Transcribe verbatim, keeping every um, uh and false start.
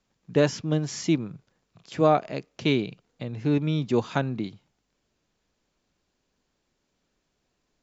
Desmond Sim, Chua Ek Kay and Hilmi Johandi